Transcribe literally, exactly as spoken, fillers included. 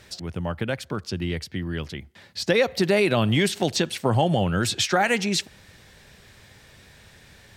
with the market experts at eXp Realty. Stay up to date on useful tips for homeowners, strategies